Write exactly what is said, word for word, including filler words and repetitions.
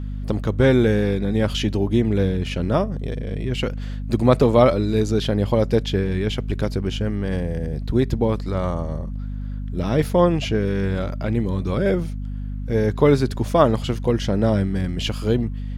אתה מקבל נניח שדרוגים לשנה, יש דוגמה טובה לזה שאני יכול לתת שיש אפליקציה בשם טוויטבוט לאייפון, שאני מאוד אוהב, כל איזה תקופה, אני חושב כל שנה הם משחררים